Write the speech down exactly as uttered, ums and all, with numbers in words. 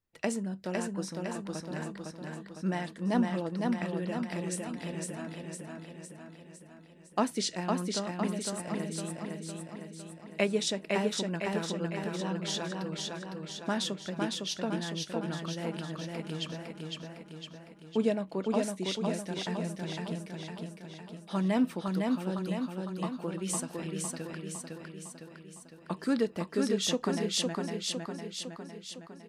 Ezen a találkozón elbaszolnánk, mert nem haladunk előre a kereszten keresztül. Azt is elmondta, mi lesz az eredmény. Egyesek el fognak távolodni a világosságtól, mások pedig stagnálni fognak a lelkiségbe. Ugyanakkor azt is elmondta, ha nem fogtok haladni, akkor visszafelé tök. A küldöttek közül sokan el